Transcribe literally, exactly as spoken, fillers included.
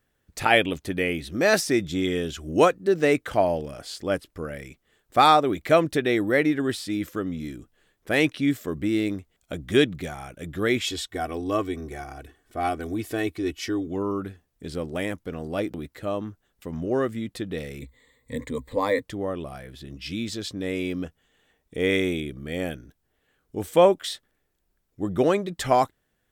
Title of today's message is, What Do They Call Us? Let's pray. Father, we come today ready to receive from you. Thank you for being a good God, a gracious God, a loving God. Father, and we thank you that your word is a lamp and a light. We come for more of you today and to apply it to our lives. In Jesus' name, amen. Well, folks, we're going to talk